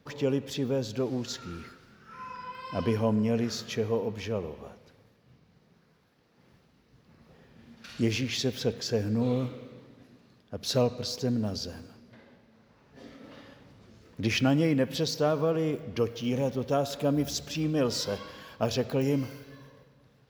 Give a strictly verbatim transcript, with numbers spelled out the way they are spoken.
chtěli přivést do úzkých, aby ho měli z čeho obžalovat. Ježíš se však sehnul a psal prstem na zem. Když na něj nepřestávali dotírat otázkami, vzpřímil se a řekl jim: